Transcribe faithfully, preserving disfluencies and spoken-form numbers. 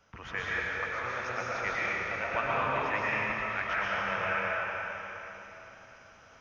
Procés de confecció d'estàncies adequant el disseny de personatge model.